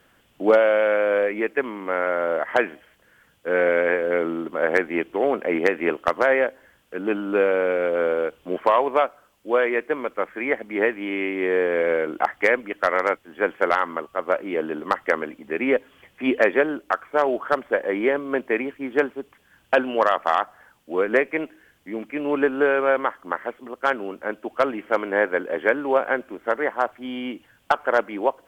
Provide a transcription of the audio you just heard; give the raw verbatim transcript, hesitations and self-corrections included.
ويتم حجز هذه الطعون أي هذه القضايا للمفاوضة، ويتم التصريح بهذه الأحكام بقرارات الجلسة العامة القضائية للمحكمة الإدارية في أجل أقصاه خمسة أيام من تاريخ جلسة المرافعة. ولكن يمكن للمحكمة حسب القانون أن تقلص من هذا الأجل وأن تصرح في أقرب وقت